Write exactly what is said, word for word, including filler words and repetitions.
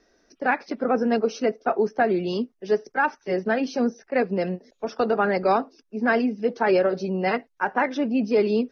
W trakcie prowadzonego śledztwa ustalili, że sprawcy znali się z krewnym poszkodowanego i znali zwyczaje rodzinne, a także wiedzieli,